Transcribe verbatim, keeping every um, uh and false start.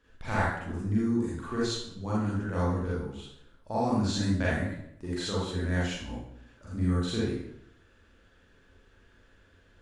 packed with new and crisp one hundred dollar bills, all in the same bank, the Excelsior National of New York City.